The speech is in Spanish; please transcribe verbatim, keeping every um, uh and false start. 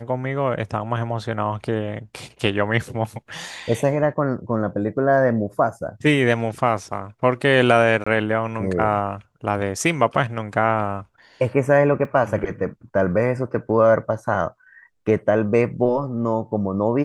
conmigo estaban más emocionados que, que, que yo mismo. Esa era con, con la película de Mufasa. Sí, de Mufasa, porque la de Rey León Eh, nunca, la de Simba, pues nunca. es que sabes lo que pasa, que te- tal vez eso te pudo haber pasado, que tal vez vos no, como no